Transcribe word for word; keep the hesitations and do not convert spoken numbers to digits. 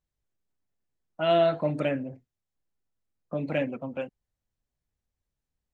Ah, comprendo, comprendo, comprendo.